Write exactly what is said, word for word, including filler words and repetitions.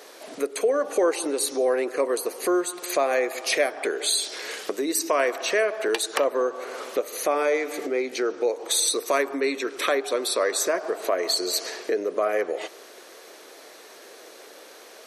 The Torah portion this morning covers the first five chapters. These five chapters cover the five major books, the five major types, I'm sorry, sacrifices in the Bible.